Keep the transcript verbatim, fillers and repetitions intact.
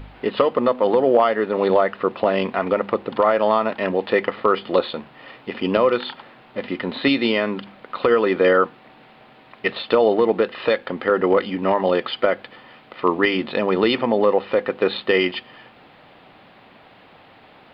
It's opened up a little wider than we like for playing. I'm going to put the bridle on it and we'll take a first listen. If you notice, if you can see the end clearly there, it's still a little bit thick compared to what you normally expect for reeds, and we leave them a little thick at this stage